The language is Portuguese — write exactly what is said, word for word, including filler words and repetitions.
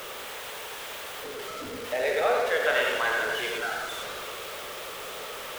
É legal o sertanejo mais antigo, né?